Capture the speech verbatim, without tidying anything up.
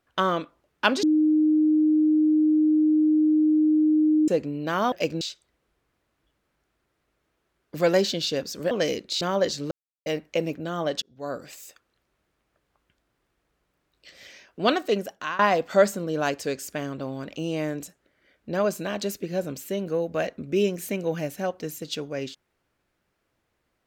Um, I'm just to acknowledge relationships, knowledge, knowledge, and, and acknowledge worth. One of the things I personally like to expound on, and no, it's not just because I'm single, but being single has helped this situation.